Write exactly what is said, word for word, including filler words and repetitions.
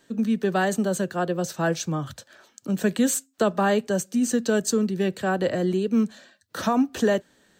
irgendwie beweisen, dass er gerade was falsch macht. Und vergisst dabei, dass die Situation, die wir gerade erleben, komplett